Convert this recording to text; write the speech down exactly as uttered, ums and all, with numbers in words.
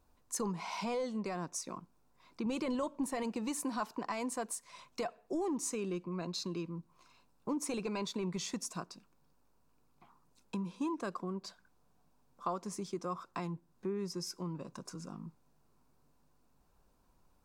zum Helden der Nation. Die Medien lobten seinen gewissenhaften Einsatz, der unzähligen Menschenleben, unzählige Menschenleben geschützt hatte. Im Hintergrund braute sich jedoch ein böses Unwetter zusammen.